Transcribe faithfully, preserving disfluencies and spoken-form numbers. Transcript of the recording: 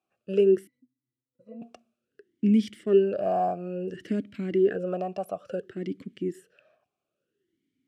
Links sind nicht von ähm, Third Party, also man nennt das auch Third Party Cookies